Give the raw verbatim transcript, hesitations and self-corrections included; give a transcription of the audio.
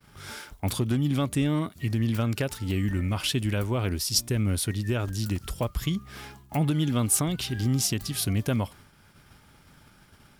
Entre deux mille vingt et un et deux mille vingt-quatre, il y a eu le marché du lavoir et le système solidaire dit des trois prix. En deux mille vingt-cinq, l'initiative se métamorphose.